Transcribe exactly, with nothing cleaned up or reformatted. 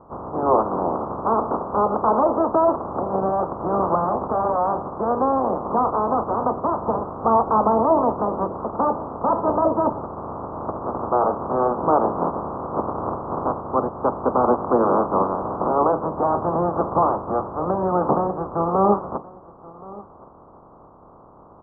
your name. Uh, um, a major, sir? I didn't ask your rank, I asked your name. No, uh, no, sir, I'm a captain. My, uh, my name is Major. Uh, Cap, Captain Major? Just about as clear as mud, isn't it? What is just about as clear as, all right. Well, listen, Captain, here's the point. You're familiar with Major Toulouse?